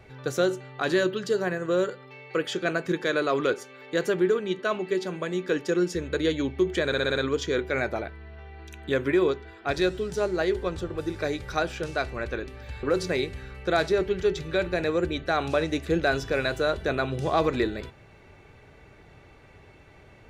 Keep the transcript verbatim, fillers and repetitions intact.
तसंच अजय अतुलच्या गाण्यांवर प्रेक्षकांना थिरकायला लावलंच. याचा video Nita Mukesh Ambani cultural centre या युट्यूब चॅनलवर शेअर करण्यात आला. या व्हिडिओत अजय अतुलचा लाईव्ह कॉन्सर्टमधील काही खास क्षण दाखवण्यात आले. एवढंच नाही तर अजय अतुलच्या झिंगाट गाण्यावर नीता अंबानी देखील डान्स करण्याचा त्यांना मोह आवरलेला नाही.